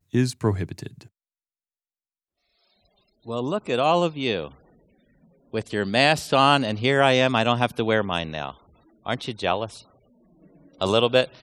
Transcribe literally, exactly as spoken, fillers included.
is prohibited. Well, look at all of you with your masks on, and here I am. I don't have to wear mine now. Aren't you jealous? A little bit?